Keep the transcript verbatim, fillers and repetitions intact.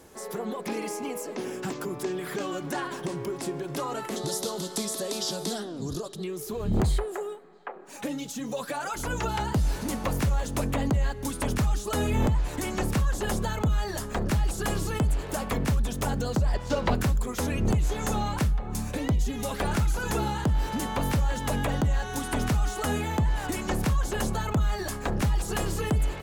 Промокли ресницы, окутали холода. Он был тебе дорог, но снова ты стоишь одна. Урок не усвой ничего, ничего хорошего не построишь, пока не отпустишь прошлое. И не сможешь нормально дальше жить. Так и будешь продолжать все вокруг крушить. Ничего, ничего хорошего не построишь, пока не отпустишь прошлое. И не сможешь нормально дальше жить.